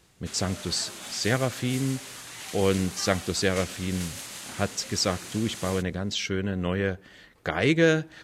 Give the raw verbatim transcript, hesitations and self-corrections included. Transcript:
mit Sanctus Seraphin. Und Sanctus Seraphin hat gesagt, du, ich baue eine ganz schöne neue Geige